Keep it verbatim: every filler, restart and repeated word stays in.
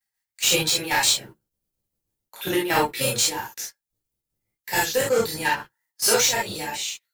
księciem Jasiem, który miał pięć lat. Każdego dnia Zosia i Jaś